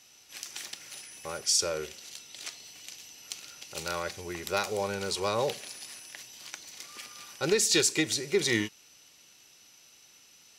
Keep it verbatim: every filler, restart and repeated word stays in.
like so. And now I can weave that one in as well. And this just gives, it gives you